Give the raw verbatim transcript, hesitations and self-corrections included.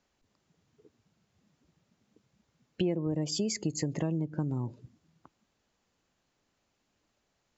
Первый российский центральный канал.